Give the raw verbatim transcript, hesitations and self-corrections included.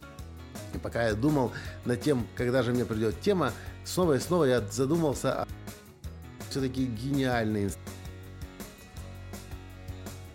И пока я думал над тем, когда же мне придет тема, снова и снова я задумался о все-таки гениальной инструменте.